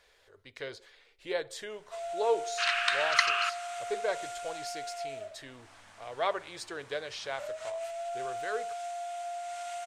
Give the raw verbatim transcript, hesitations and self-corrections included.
because he had two close losses. I think back in twenty sixteen to uh, Robert Easter and Denis Shafikov. They were very